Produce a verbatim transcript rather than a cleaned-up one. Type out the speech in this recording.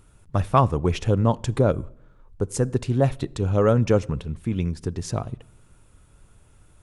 My father wished her not to go, but said that he left it to her own judgment and feelings to decide.